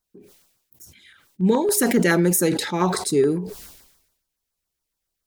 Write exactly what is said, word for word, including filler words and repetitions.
Most academics I talk to